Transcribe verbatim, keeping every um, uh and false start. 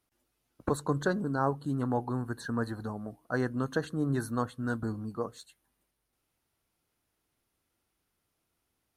"Po skończeniu nauki nie mogłem wytrzymać w domu, a jednocześnie nieznośny był mi gość."